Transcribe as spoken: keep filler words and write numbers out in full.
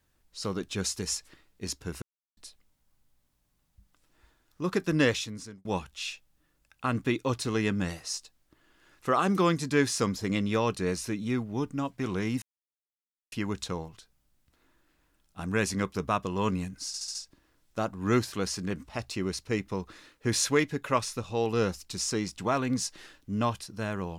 so that justice is perverted. Look at the nations and watch, and be utterly amazed. For I'm going to do something in your days that you would not believe if you were told. I'm raising up the Babylonians, that ruthless and impetuous people who sweep across the whole earth to seize dwellings not their own.